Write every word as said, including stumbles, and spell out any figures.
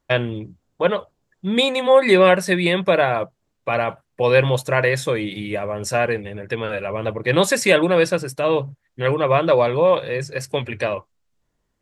en- bueno, mínimo llevarse bien para, para poder mostrar eso y, y avanzar en, en el tema de la banda, porque no sé si alguna vez has estado en alguna banda o algo, es, es complicado.